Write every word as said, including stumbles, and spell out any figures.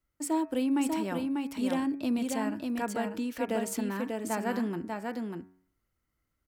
नैरोजा ब्रै मायथाइयाव इरान एमेचार काबाड्डी फेडारेशनआ दाजादोंमोन।